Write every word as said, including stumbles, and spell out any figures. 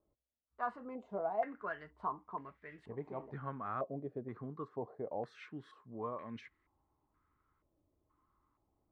dass ich mit dem Schreiben gar nicht zusammengekommen bin. So ja, ich glaube, die haben auch ungefähr die hundertfache Ausschussware an